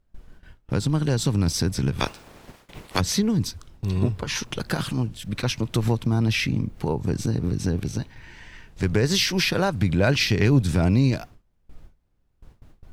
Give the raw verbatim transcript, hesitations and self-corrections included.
ואז הוא אמר לי, עזוב, נעשה את זה לבד. עשינו את זה. הוא פשוט לקחנו, ביקשנו טובות מאנשים פה וזה וזה וזה. ובאיזשהו שלב, בגלל שאהוד ואני